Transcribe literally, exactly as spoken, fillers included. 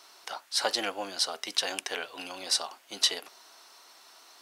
사진을 보면서 D자 형태를 응용해서 인체에